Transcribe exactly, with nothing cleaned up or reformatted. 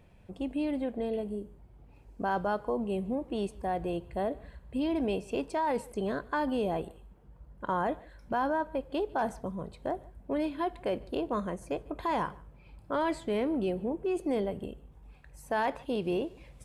की भीड़ जुटने लगी। बाबा को गेहूं पीसता देखकर भीड़ में से चार स्त्रियां आगे आई और बाबा के पास पहुंचकर उन्हें हट करके वहां से उठाया और स्वयं गेहूं पीसने लगे। साथ ही वे